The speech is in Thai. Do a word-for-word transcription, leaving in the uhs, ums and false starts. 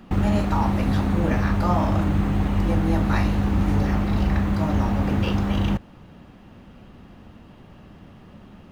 ไม่ได้ตอบเป็นคำพูดนะคะก็เงียบๆไปแล้วเนี่ยก็ร้องว่าเป็นเด็กเนี่ย